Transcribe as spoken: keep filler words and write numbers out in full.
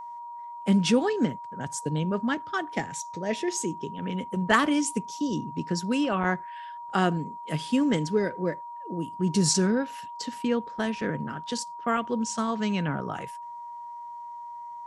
enjoyment. That's the name of my podcast, Pleasure Seeking. I mean, that is the key, because we are um, humans. We're, we're, we, we deserve to feel pleasure and not just problem solving in our life.